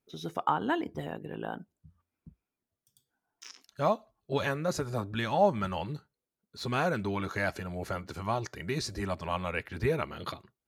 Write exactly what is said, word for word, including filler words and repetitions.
så får alla lite högre lön. Ja, och enda sättet att bli av med någon som är en dålig chef inom offentlig förvaltning, det är att se till att någon annan rekryterar människan.